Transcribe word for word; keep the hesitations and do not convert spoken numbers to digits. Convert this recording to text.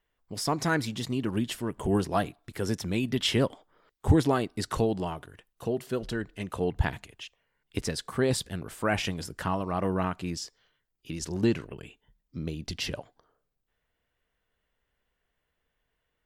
Well, sometimes you just need to reach for a Coors Light because it's made to chill. Coors Light is cold lagered, cold filtered, and cold packaged. It's as crisp and refreshing as the Colorado Rockies. It is literally made to chill.